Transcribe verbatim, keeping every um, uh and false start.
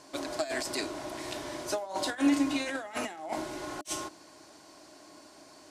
what the platters do. So I'll turn the computer on now.